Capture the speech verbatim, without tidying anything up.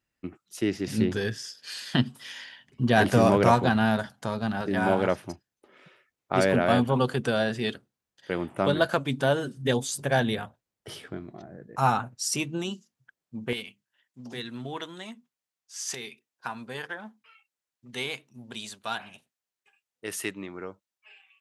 Sí, sí, sí. Entonces, ya El te va, te va a sismógrafo. ganar, te va a ganar, ya. Sismógrafo. A ver, a Discúlpame ver, por lo que te voy a decir. ¿Cuál es la pregúntame. capital de Australia? Hijo de madre. A. Sydney. B. Melbourne. C. Canberra. D. Brisbane. Es Sydney, bro.